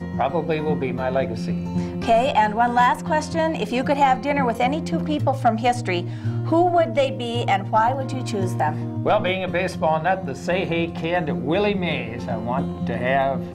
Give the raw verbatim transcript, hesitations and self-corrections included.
probably will be my legacy. Okay, and one last question. If you could have dinner with any two people from history, who would they be and why would you choose them? Well, being a baseball nut, the say hey kid, Willie Mays, I want to have